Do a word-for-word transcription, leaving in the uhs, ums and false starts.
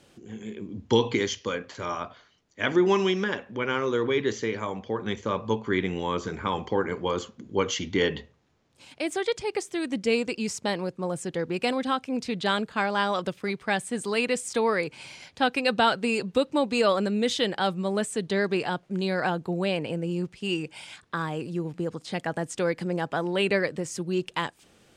bookish, but uh, everyone we met went out of their way to say how important they thought book reading was and how important it was what she did. And so to take us through the day that you spent with Melissa Derby, again, we're talking to John Carlisle of the Free Press, his latest story, talking about the bookmobile and the mission of Melissa Derby up near uh, Gwyn in the U P. Uh, you will be able to check out that story coming up uh, later this week at